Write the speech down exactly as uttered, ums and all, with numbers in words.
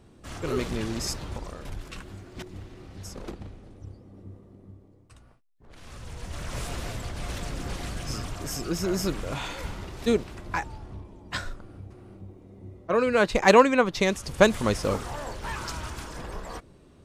It's gonna make me least far. So. This is, this is, this is uh, dude, I, I don't even have a I don't even have a chance to fend for myself.